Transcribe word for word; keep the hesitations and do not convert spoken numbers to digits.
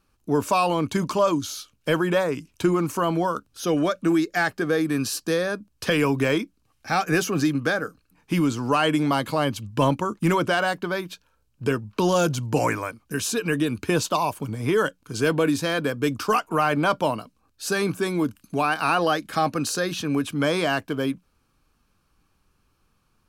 We're following too close every day to and from work. So what do we activate instead? Tailgate. How, this one's even better. He was riding my client's bumper. You know what that activates? Their blood's boiling. They're sitting there getting pissed off when they hear it because everybody's had that big truck riding up on them. Same thing with why I like compensation, which may activate